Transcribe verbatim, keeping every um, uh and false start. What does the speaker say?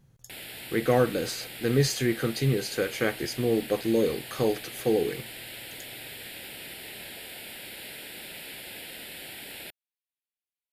Regardless, the mystery continues to attract a small but loyal cult following.